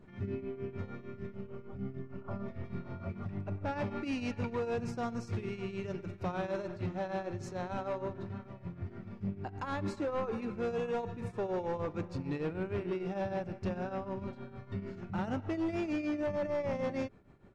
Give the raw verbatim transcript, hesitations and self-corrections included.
A backbeat, the word is on the street, and the fire that you had is out. I'm sure you heard it all before, but you never really had a doubt. I don't believe that any